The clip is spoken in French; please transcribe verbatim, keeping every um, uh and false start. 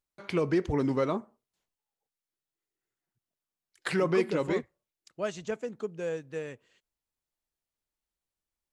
clubé pour le nouvel an? Clubé, clubé? Ouais, j'ai déjà fait une coupe de... de...